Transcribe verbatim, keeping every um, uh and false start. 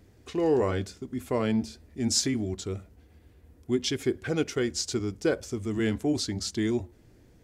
chloride that we find in seawater, which if it penetrates to the depth of the reinforcing steel